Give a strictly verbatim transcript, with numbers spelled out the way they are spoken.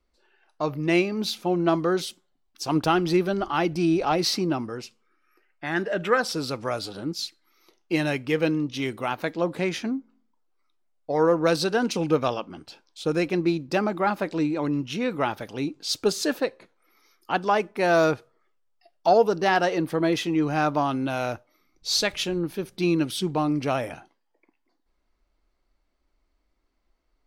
of names, phone numbers, sometimes even I D, I C numbers, and addresses of residents in a given geographic location or a residential development, so they can be demographically or geographically specific. I'd like uh, all the data information you have on uh, Section fifteen of Subang Jaya.